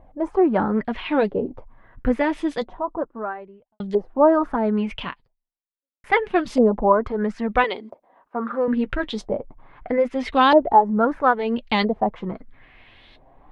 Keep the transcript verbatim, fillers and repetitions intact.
Mister Young of Harrogate possesses a chocolate variety of this Royal Siamese cat, sent from Singapore to Mister Brennan, from whom he purchased it, and is described as most loving and affectionate.